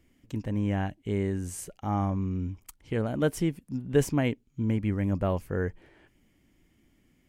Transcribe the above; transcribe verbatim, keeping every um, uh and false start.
Quintanilla is, um, here, let, let's see if this might maybe ring a bell for